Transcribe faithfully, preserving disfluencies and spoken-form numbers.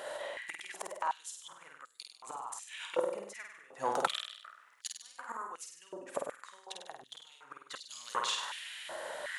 The gifted actress of Heidelberg in Alsace was a contemporary of Hilda. And like her was noted for her culture and wide range of knowledge.